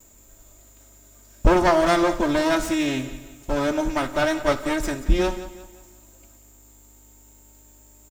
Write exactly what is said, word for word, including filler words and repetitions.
Por favor, a los colegas, si podemos marcar en cualquier sentido.